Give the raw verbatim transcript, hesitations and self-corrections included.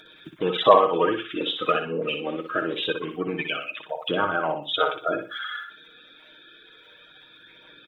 there was sigh of relief yesterday morning when the Premier said we wouldn't be going into lockdown, and on Saturday.